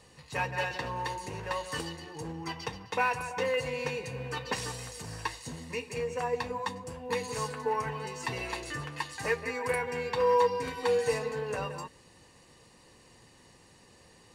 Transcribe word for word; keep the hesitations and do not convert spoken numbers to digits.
Jaja know me no fool, but steady. Me is a youth with no forty state. Everywhere me go, people them love.